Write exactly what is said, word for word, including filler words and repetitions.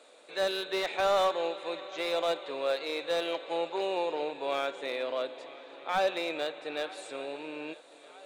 إذا البحار فجرت وإذا القبور بعثرت علمت نفس